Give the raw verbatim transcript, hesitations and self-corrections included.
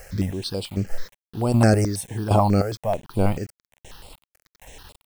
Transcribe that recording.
big recession. When that is, who the hell knows? But you know, it's